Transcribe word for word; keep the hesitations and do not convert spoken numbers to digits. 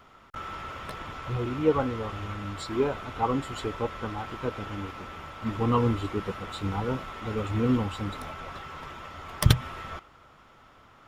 La línia Benidorm-la Nucia acaba en Societat Temàtica Terra-Nite, amb una longitud aproximada de dos mil nou-cents metres.